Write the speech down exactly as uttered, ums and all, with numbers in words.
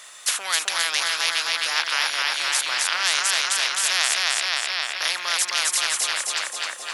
For entirely hiding that I had used my eyes, I said, they must answer for it.